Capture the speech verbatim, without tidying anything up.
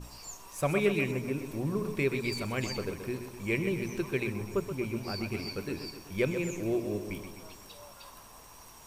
சமையல் எண்ணெயில் உள்ளூர் தேவையை சமாளிப்பதற்கு எண்ணெய் வித்துக்களின் உற்பத்தியையும் அதிகரிப்பது எம் என் ஓ ஓ பி.